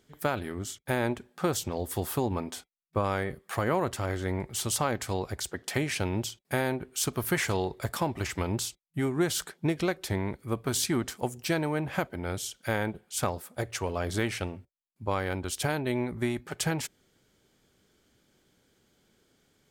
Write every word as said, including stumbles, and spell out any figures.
values, and personal fulfillment. By prioritizing societal expectations and superficial accomplishments, you risk neglecting the pursuit of genuine happiness and self-actualization. By understanding the potential